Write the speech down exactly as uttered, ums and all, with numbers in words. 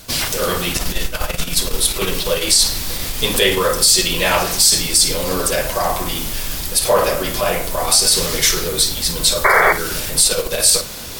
early to mid nineties when it was put in place in favor of the city. Now that the city is the owner of that property, as part of that replanning process, we want to make sure those easements are cleared, and so that's